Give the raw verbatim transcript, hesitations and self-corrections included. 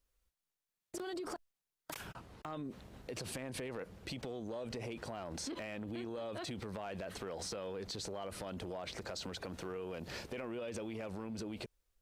want to do clowns? Um, it's a fan favorite. People love to hate clowns, and we love to provide that thrill. So it's just a lot of fun to watch the customers come through, and they don't realize that we have rooms that we can